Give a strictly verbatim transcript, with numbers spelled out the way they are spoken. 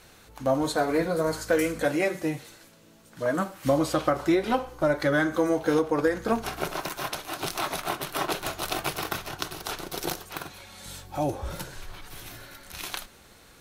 Vamos a abrirlo, nada más que está bien caliente. Bueno, vamos a partirlo para que vean cómo quedó por dentro. Oh.